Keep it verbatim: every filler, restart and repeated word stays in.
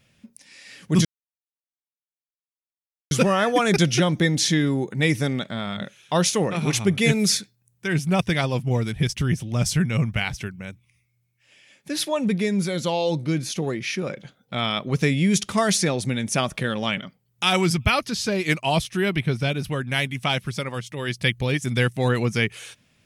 Which is where I wanted to jump into, Nathan, uh, our story, which uh, begins... There's nothing I love more than history's lesser-known bastard men. This one begins as all good stories should, uh, with a used car salesman in South Carolina. I was about to say in Austria, because that is where ninety-five percent of our stories take place, and therefore it was a